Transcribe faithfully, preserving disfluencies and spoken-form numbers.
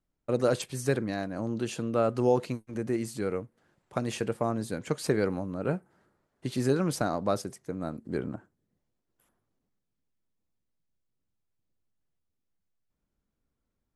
Arada açıp izlerim yani. Onun dışında The Walking Dead'i izliyorum. Punisher'ı falan izliyorum. Çok seviyorum onları. Hiç izledin mi sen bahsettiklerimden birini?